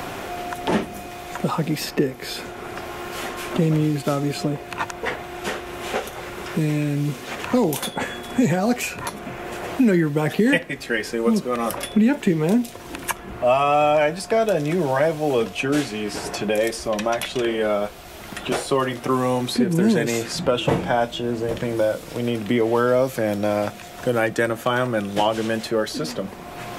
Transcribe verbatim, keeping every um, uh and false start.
The hockey sticks. Game used, obviously. And, oh, hey Alex. I didn't know you were back here. Hey Tracy, what's oh, going on? What are you up to, man? Uh, I just got a new arrival of jerseys today, so I'm actually uh, just sorting through them, see Good if there's news. any special patches, anything that we need to be aware of, and uh, going to identify them and log them into our system.